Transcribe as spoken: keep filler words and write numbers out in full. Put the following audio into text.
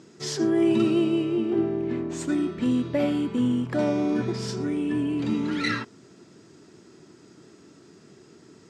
Sleep, sleepy baby, go to sleep.